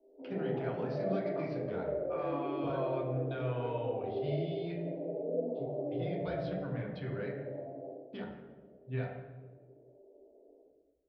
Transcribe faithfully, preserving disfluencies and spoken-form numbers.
Henry Cavill. He seems like a decent guy. Oh, but... no. He, he he played Superman too, right? Yeah. Yeah.